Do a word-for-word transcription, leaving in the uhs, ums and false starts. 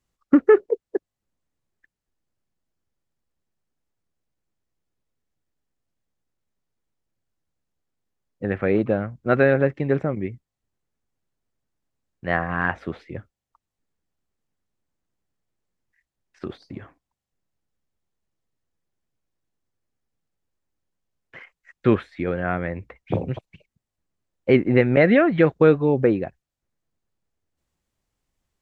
El de fueguita. ¿No tenés la skin del zombie? Nah, sucio. Sucio. Sucio nuevamente. El de en medio yo juego Veigar.